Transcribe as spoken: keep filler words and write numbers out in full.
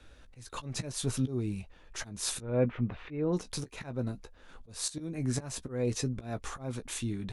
His contest with Louis, transferred from the field to the cabinet, was soon exasperated by a private feud.